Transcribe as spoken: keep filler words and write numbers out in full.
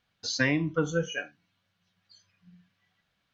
same position.